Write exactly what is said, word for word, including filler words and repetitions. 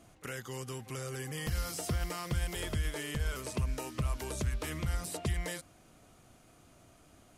Preko duple linije, sve na meni vidi je. Slambo, bravo, svi ti me skini.